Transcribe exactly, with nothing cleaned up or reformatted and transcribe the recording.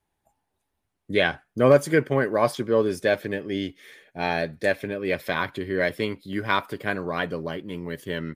Yeah, no, that's a good point. Roster build is definitely, uh, definitely a factor here. I think you have to kind of ride the lightning with him